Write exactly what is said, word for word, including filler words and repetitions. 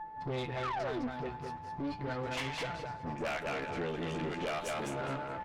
Wait, how many times did we grow and shot? Exactly, it's really easy to adjust.